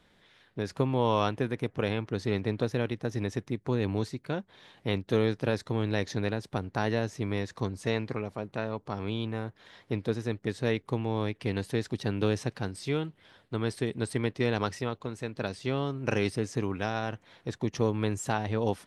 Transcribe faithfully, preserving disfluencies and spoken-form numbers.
No es como antes de que, por ejemplo, si lo intento hacer ahorita sin ese tipo de música, entonces otra vez como en la adicción de las pantallas, si me desconcentro, la falta de dopamina, entonces empiezo ahí como de que no estoy escuchando esa canción, no me estoy, no estoy metido en la máxima concentración, reviso el celular, escucho un mensaje o,